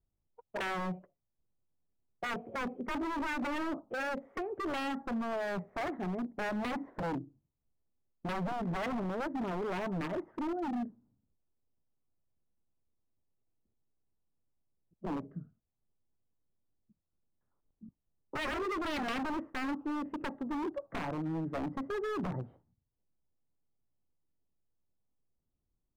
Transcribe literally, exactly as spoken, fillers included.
É, é, é, Campos do Jordão é sempre lá, como é serra, né? É mais frio. Mas no inverno mesmo, aí lá é mais frio ainda. Certo. O ano de Granada, eles falam que fica tudo muito caro no inverno. Isso é verdade.